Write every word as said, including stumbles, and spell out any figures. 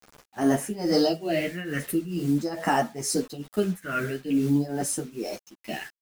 Alla fine della guerra la Turingia cadde sotto il controllo dell'Unione Sovietica.